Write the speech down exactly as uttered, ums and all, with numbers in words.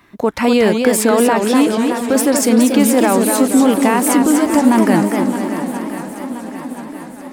गथायो गोसोआव लाखि बोसोरसेनि गेजेराव सुद मुल गासिबो होथारनांगोन।